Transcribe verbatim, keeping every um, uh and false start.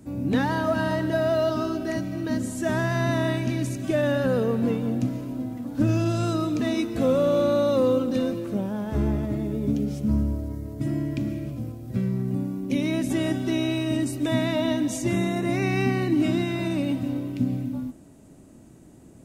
Now I know that Messiah is coming, whom they call the Christ. Is it this man sitting